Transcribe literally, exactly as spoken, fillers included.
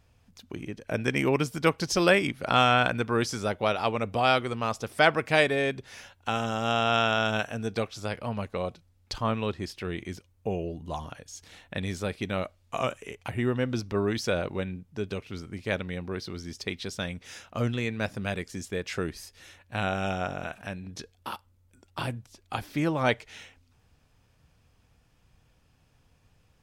It's weird. And then he orders the doctor to leave. Uh, and the barista's like, what? I want a Biog of the Master fabricated. Uh, and the doctor's like, oh my God, Time Lord history is all lies. And he's like, you know, uh, he remembers Barusa when the doctor was at the academy and Barusa was his teacher saying, only in mathematics is there truth. Uh, and I, I, I feel like